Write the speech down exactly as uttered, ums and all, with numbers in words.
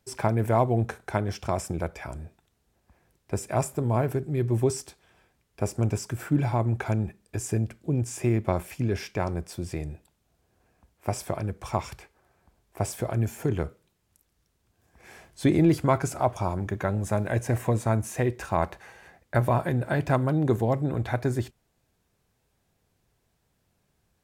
Keine Werbung, keine Straßenlaternen. Das erste Mal wird mir bewusst, dass man das Gefühl haben kann, es sind unzählbar viele Sterne zu sehen. Was für eine Pracht, was für eine Fülle. So ähnlich mag es Abraham gegangen sein, als er vor sein Zelt trat. Er war ein alter Mann geworden und hatte sich